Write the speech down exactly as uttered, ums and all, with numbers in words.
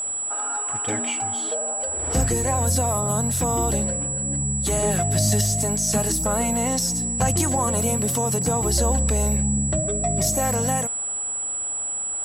Protections. Look at how it's all unfolding. Yeah, persistence at its finest. Like you wanted in before the door was open. Instead of letting